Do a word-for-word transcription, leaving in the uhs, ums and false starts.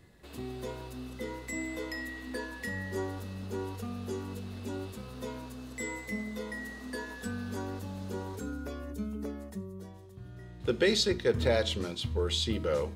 The basic attachments for SIBO